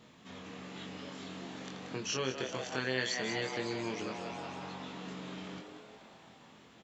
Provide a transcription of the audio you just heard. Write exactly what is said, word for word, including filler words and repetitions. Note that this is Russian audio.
джой ты повторяешься мне это не нужно